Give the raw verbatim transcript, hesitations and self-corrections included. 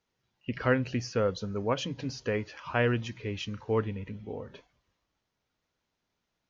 He currently serves on the Washington State Higher Education Coordinating Board.